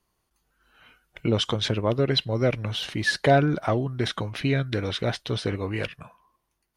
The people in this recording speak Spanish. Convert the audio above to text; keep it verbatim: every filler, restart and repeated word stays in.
Los conservadores modernos fiscal aún desconfían de los gastos del gobierno.